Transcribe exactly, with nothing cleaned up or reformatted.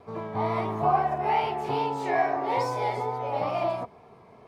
And fourth grade teacher, Missus Bickett.